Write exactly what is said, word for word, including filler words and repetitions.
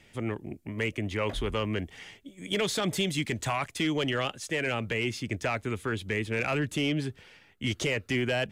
and making jokes with them. And, you know, some teams you can talk to when you're standing on base. You can talk to the first baseman. And other teams, you can't do that.